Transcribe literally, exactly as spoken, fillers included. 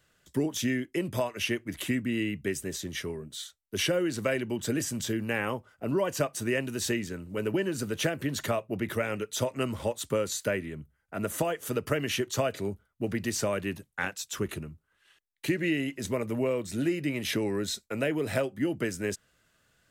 Brought to you in partnership with Q B E Business Insurance. The show is available to listen to now and right up to the end of the season, when the winners of the Champions Cup will be crowned at Tottenham Hotspur Stadium and the fight for the Premiership title will be decided at Twickenham. Q B E is one of the world's leading insurers and they will help your business